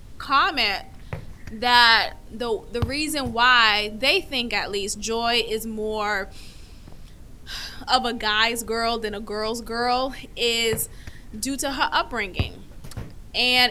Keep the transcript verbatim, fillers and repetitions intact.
comment that the the reason why they think, at least, Joy is more of a guy's girl than a girl's girl is due to her upbringing. And